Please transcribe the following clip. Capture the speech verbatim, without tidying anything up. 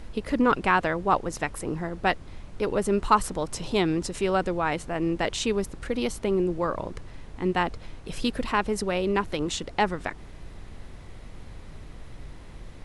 He could not gather what was vexing her, but it was impossible to him to feel otherwise than that she was the prettiest thing in the world, and that, if he could have his way, nothing should ever vex her.